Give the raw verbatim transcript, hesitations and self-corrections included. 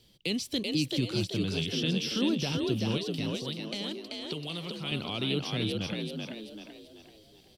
Instant, Instant E Q customization, customization true adaptive, true adaptive noise cancelling, and, and the one-of-a-kind audio, audio transmitter. transmitter.